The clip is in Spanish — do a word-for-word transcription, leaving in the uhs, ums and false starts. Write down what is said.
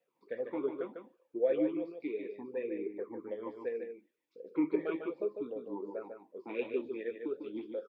cada producto, o hay unos que son de, por ejemplo, no sé, creo que Microsoft los dan, o sea, ellos directos, ellos